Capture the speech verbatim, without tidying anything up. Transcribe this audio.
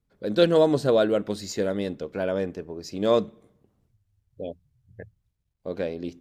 Entonces no vamos a evaluar posicionamiento, claramente, porque si no... no. Ok, listo.